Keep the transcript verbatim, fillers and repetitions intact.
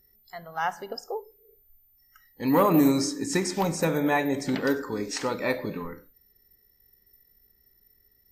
and the last week of school. In world news, a six point seven magnitude earthquake struck Ecuador.